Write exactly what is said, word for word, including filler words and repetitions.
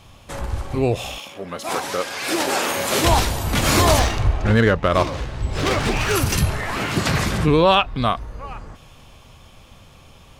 Oh, almost bricked it. I need to get better. No.